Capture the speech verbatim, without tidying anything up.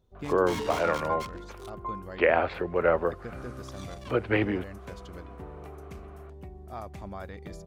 or I don't know, gas or whatever. But maybe